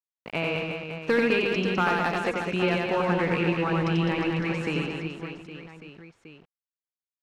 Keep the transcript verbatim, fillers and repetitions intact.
A thirty-eight D five F six B F four eighty-one D ninety-three C.